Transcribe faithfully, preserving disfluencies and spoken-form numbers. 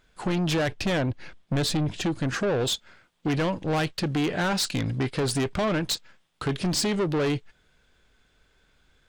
Queen Jack ten, missing two controls, we don't like to be asking because the opponent could conceivably